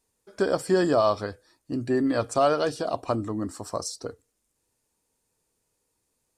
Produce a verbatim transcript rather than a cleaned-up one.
er vier Jahre, in denen er zahlreiche Abhandlungen verfasste.